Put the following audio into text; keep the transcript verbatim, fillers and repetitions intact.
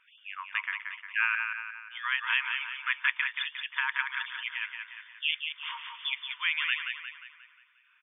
You don't think I can do that? You're right, I'm my second attempt to attack. I'm going to swing and I